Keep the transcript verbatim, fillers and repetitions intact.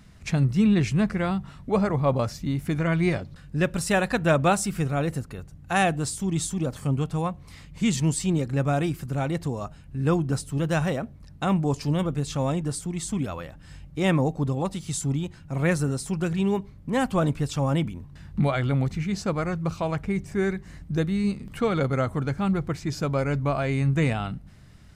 چەندین لێژ نەکرا و هەروەها باسی فیدرالیەت. لە پرسیارەکەتدا باسی فیدرالیەتت کرد. ئایا دەستوری سووریات خوێندوتەوە؟ هیچ نووسینێک لەبارەی فیدرالیەتەوە لەو دەستورەدا هەیە؟ ئەم بۆچوونە بە پێچەوانی دەستوری سووریاوەیە. ئێمە وەکو دەوڵەتێکی سووری ڕێز لە دەستور دەگرین و ناتوانین پێچەوانی بین. موعلم وتیشی سەبارەت بە خاڵەکەی تر دەبی تۆ لە براکوردەکان بپرسی سەبارەت بە ئایندەیان.